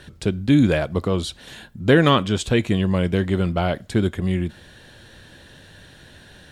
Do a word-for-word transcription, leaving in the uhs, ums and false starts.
to do that, because they're not just taking your money, they're giving back to the community.